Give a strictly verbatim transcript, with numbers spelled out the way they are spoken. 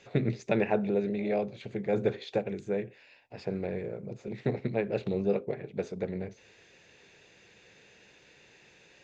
مستني حد لازم ييجي يقعد يشوف الجهاز ده بيشتغل إزاي، عشان ما ي ما تص ما يبقاش منظرك وِحِش بس قدّام الناس.